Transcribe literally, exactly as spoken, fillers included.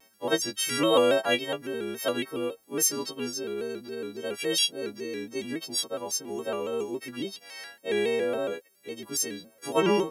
En fait, tu l'eau euh, agréable de faire découvrir ces entreprises de, de, de la flèche, euh, des, des lieux qui ne sont pas forcément ouverts euh, au public. Et, euh, et du coup, c'est pour nous